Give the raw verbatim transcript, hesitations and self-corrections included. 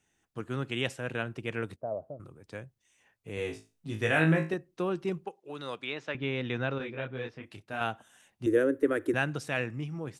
porque uno quería saber realmente qué era lo que estaba pasando, ¿cachai? Eh, literalmente todo el tiempo uno no piensa que Leonardo DiCaprio es el que está literalmente maquinándose al mismo